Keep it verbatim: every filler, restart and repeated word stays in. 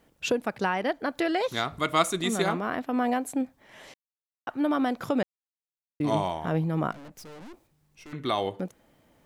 Schön verkleidet natürlich. Ja, was warst du dieses Jahr? Mal einfach mal einen ganzen, hab nochmal meinen Krümmel. Oh. Habe ich nochmal angezogen. Schön blau. Mit